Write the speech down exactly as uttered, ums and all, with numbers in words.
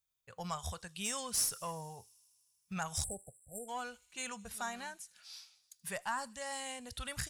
או מערכות הגיוס, או מערכות הפיירול, כאילו בפייננס, ועד נתונים חיצוניים.